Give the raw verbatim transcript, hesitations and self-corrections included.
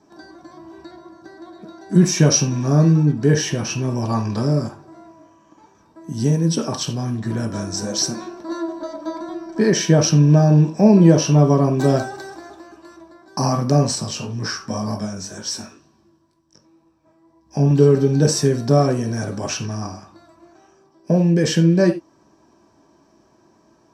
Üç yaşından beş yaşına varanda yenicə açılan gülə bənzərsən. Beş yaşından on yaşına varanda ardan saçılmış bağa bənzərsən. On dördündə sevda yenər başına, on beşində